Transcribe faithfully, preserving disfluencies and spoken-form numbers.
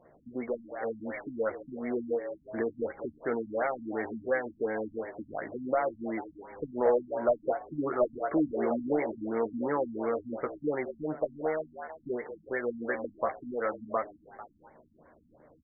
ligação, le questioni reali, l'esigenza necessità, in base alla cattura di tutti gli movimenti, le opinioni, le sensazioni spontanee che credo debba partire dal dibattito.